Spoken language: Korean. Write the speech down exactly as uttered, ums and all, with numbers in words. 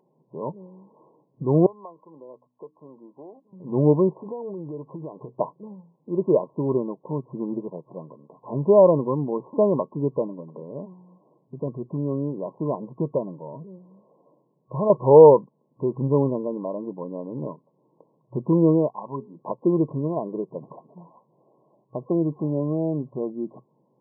그죠? 네. 농업만큼 내가 국가 챙기고 음. 농업은 시장 문제를 풀지 않겠다. 네. 이렇게 약속을 해놓고 지금 이렇게 발표한 겁니다. 관세하라는 건 뭐 시장에 맡기겠다는 건데 음. 일단 대통령이 약속을 안 지켰다는 거. 음. 하나 더 그 김정은 장관이 말한 게 뭐냐면요. 대통령의 아버지 박정희 대통령은 안 그랬다는 겁니다. 박정희 대통령은 저기